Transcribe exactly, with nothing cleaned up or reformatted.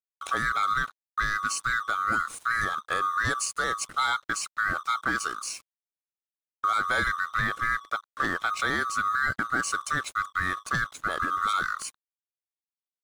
En het steeds maar is meer business. I value the people that pay a chance and you can miss a text with me and teach me in life.